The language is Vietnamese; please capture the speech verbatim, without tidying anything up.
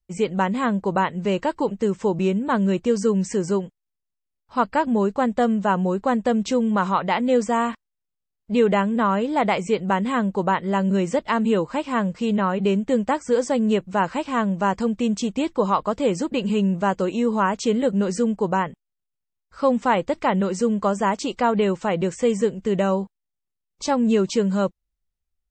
diện bán hàng của bạn về các cụm từ phổ biến mà người tiêu dùng sử dụng, hoặc các mối quan tâm và mối quan tâm chung mà họ đã nêu ra. Điều đáng nói là đại diện bán hàng của bạn là người rất am hiểu khách hàng khi nói đến tương tác giữa doanh nghiệp và khách hàng, và thông tin chi tiết của họ có thể giúp định hình và tối ưu hóa chiến lược nội dung của bạn. Không phải tất cả nội dung có giá trị cao đều phải được xây dựng từ đầu. Trong nhiều trường hợp,